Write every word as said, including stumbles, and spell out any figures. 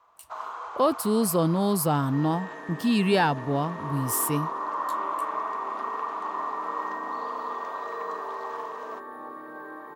Otu ụzọ n'ụzọ anọ nke iri abụọ bụ ise.